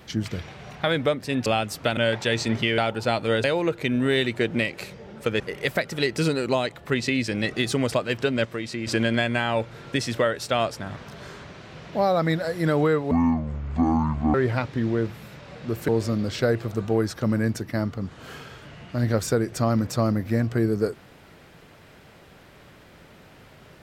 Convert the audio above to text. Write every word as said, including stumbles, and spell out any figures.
Tuesday. Having bumped into lads, Banner, Jason Hugh, was out there, they all look in really good nick. For the, effectively, it doesn't look like pre-season. It, it's almost like they've done their pre-season and then now this is where it starts now. Well, I mean, you know, we're, we're very, very happy with the feels and the shape of the boys coming into camp. And I think I've said it time and time again, Peter, that